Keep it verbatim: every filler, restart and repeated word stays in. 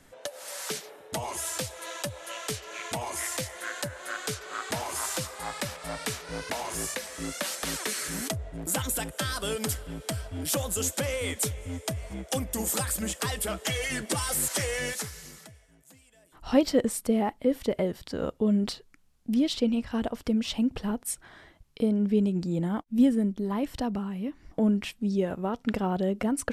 Samstagabend, schon so spät. Und du fragst mich, Alter, ey, was geht? Heute ist der elfter elfter und wir stehen hier gerade auf dem Schenkplatz in Venigena. Wir sind live dabei und wir warten gerade ganz gespannt